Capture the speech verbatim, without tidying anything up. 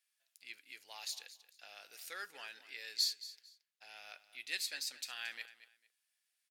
you've, you've lost it. Uh, the third one is uh, you did spend some time